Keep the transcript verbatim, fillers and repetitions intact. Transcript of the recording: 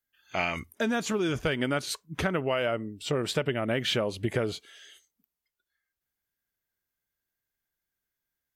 Um, and that's really the thing. And that's kind of why I'm sort of stepping on eggshells, because